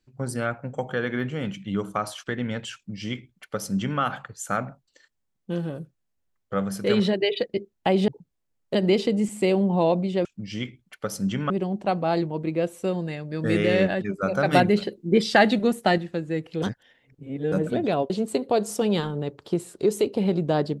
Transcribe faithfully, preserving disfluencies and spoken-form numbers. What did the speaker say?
cozinhar com qualquer ingrediente. E eu faço experimentos de, tipo assim, de marcas, sabe? Aham. Para você E ter aí uma já deixa, aí já já deixa de ser um hobby, já de, tipo assim, de marcas. virou um trabalho, uma obrigação, né? O meu medo é É, a gente acabar exatamente. deixa, deixar de gostar de fazer aquilo. E, mas Exatamente. legal. A gente sempre pode sonhar, né? Porque eu sei que a realidade é